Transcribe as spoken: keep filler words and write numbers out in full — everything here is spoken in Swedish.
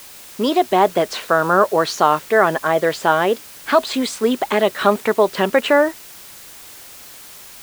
Need a bed that's firmer or softer on either side? Helps you sleep at a comfortable temperature?